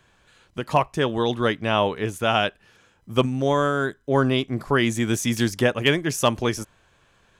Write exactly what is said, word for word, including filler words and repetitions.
the cocktail world right now is that the more ornate and crazy the Caesars get, like I think there's some places